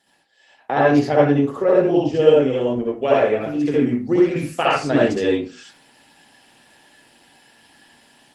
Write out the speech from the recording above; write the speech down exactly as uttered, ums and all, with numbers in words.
And he's had an incredible journey along the way, and I think it's going to be really fascinating